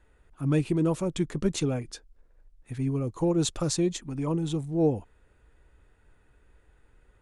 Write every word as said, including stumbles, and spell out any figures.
I make him an offer to capitulate, if he will accord us passage with the honours of war."